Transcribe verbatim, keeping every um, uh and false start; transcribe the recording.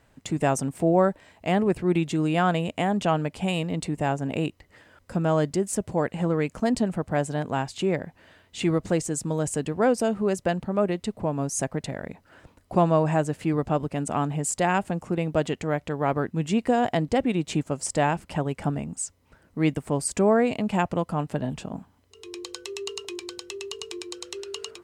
two thousand four, and with Rudy Giuliani and John McCain in two thousand eight. Comella did support Hillary Clinton for president last year. She replaces Melissa DeRosa, who has been promoted to Cuomo's secretary. Cuomo has a few Republicans on his staff, including Budget Director Robert Mujica and Deputy Chief of Staff Kelly Cummings. Read the full story in Capitol Confidential.